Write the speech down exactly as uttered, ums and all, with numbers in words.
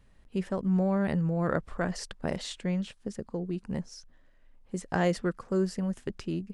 He felt more and more oppressed by a strange physical weakness. His eyes were closing with fatigue.